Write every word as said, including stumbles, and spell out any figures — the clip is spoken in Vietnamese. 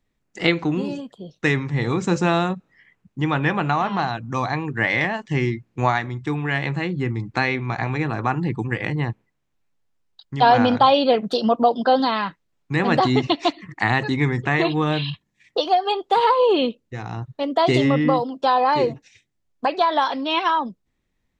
Em cũng Ghê thiệt. tìm hiểu sơ sơ, nhưng mà nếu mà nói À, mà đồ ăn rẻ thì ngoài miền Trung ra em thấy về miền Tây mà ăn mấy cái loại bánh thì cũng rẻ nha. Nhưng trời, miền mà Tây rồi chị một bụng cưng à? nếu mà Miền Tây. chị à chị người miền Tây em quên. Chị người miền Tây. Dạ Miền Tây chị một chị bụng, trời chị ơi. Bánh da lợn nghe không?